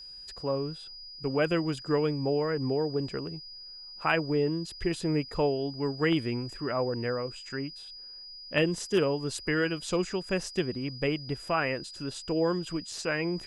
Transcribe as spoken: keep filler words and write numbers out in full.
close. The weather was growing more and more winterly. High winds, piercingly cold, were raving through our narrow streets, and still the spirit of social festivity bade defiance to the storms which sang